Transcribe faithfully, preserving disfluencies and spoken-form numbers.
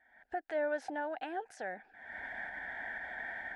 but there was no answer.